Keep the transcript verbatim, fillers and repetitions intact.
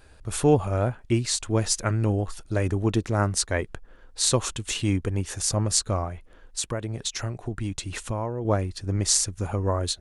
Before her, east, west and north, lay the wooded landscape, soft of hue beneath a summer sky, spreading its tranquil beauty far away to the mists of the horizon.